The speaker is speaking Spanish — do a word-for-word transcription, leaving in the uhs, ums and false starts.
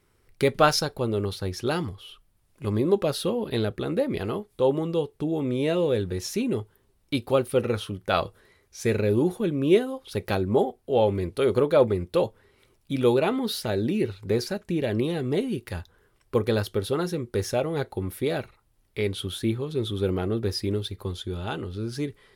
¿Qué pasa cuando nos aislamos? Lo mismo pasó en la pandemia, ¿no? Todo el mundo tuvo miedo del vecino. ¿Y cuál fue el resultado? ¿Se redujo el miedo? ¿Se calmó o aumentó? Yo creo que aumentó. Y logramos salir de esa tiranía médica porque las personas empezaron a confiar en sus hijos, en sus hermanos, vecinos y conciudadanos. Es decir,